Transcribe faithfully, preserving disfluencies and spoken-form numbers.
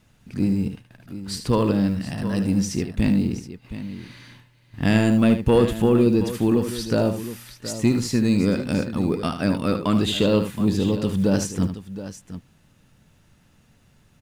stolen, and I didn't see a penny. And my portfolio that's full of stuff, still sitting uh, uh, uh, on the shelf with a lot of dust.